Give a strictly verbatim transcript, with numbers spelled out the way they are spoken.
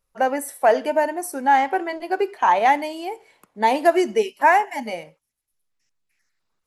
मतलब इस फल के बारे में सुना है पर मैंने कभी खाया नहीं है, ना ही कभी देखा है मैंने।